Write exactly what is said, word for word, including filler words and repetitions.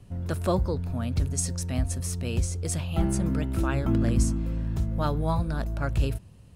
The focal point of this expansive space is a handsome brick fireplace, while walnut parquet